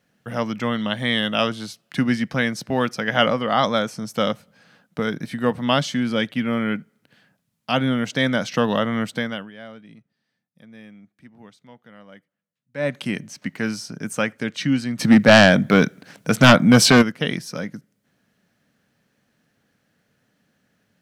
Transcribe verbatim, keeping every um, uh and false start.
held the joint in my hand. I was just too busy playing sports. Like I had other outlets and stuff. But if you grow up in my shoes, like you don't, I didn't understand that struggle. I didn't understand that reality. And then people who are smoking are like bad kids because it's like they're choosing to be bad, but that's not necessarily the case. Like